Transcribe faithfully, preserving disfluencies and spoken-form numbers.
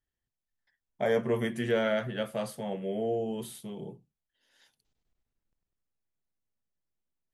Aí aproveito e já, já faço um almoço.